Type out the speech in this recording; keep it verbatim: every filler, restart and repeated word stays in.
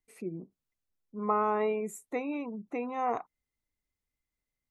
filho. Mas tem tem a